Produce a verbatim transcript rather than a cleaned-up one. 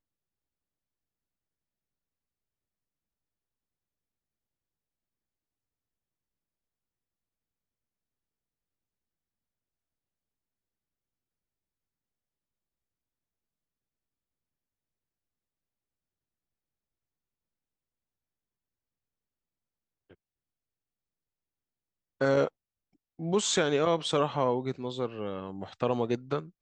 أه بص يعني اه بصراحة وجهة نظر آه، محترمة جدا.